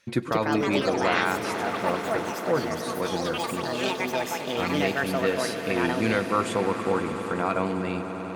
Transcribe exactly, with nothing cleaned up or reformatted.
To To probably be the last of the recordings within their I'm speech. making this a I'm making universal this recording for not a only universal recording for not only